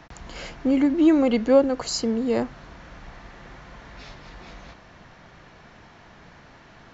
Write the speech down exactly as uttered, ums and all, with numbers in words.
нелюбимый ребенок в семье